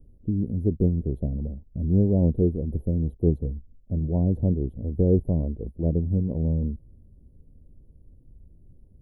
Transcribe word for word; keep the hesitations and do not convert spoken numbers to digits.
He is a dangerous animal, a near relative of the famous grizzly, and wise hunters are very fond of letting him alone.